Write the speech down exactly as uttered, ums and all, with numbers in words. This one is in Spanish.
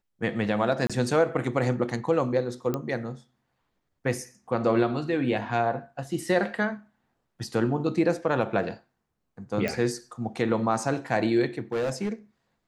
Me, me llama la atención saber, porque por ejemplo acá en Colombia, los colombianos, pues cuando hablamos de viajar así cerca, pues todo el mundo tiras para la playa. Viaje. Entonces, como que lo más al Caribe que puedas ir,